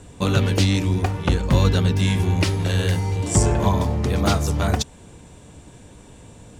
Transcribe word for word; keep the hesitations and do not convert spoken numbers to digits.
عالم بیرو یه آدم دیوونه، آه یه مغز پنج